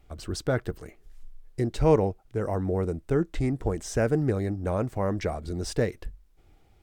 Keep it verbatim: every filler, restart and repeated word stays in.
jobs, respectively. In total, there are more than thirteen point seven million non-farm jobs in the state.